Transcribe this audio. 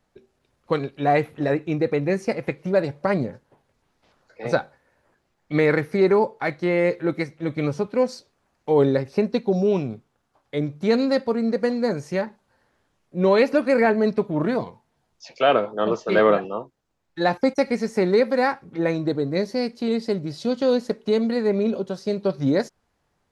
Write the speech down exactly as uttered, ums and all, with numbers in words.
con la, la independencia efectiva de España. Okay. O sea, me refiero a que lo que, lo que nosotros o la gente común entiende por independencia no es lo que realmente ocurrió. Sí, claro, no lo celebran, ¿no? La fecha que se celebra la independencia de Chile es el dieciocho de septiembre de mil ochocientos diez,